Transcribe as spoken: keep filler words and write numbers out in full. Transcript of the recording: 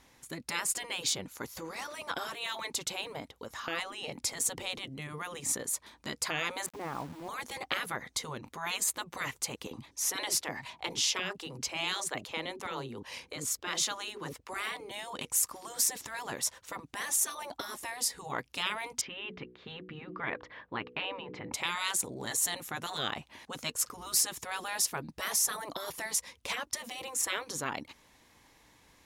It's the destination for thrilling audio entertainment with highly anticipated new releases. The time is now more than ever to embrace the breathtaking, sinister, and shocking tales that can enthrall you, especially with brand new exclusive thrillers from best-selling authors who are guaranteed to keep you gripped, like Amy Tintera's Listen for the Lie. With exclusive thrillers from best-selling authors, captivating sound design,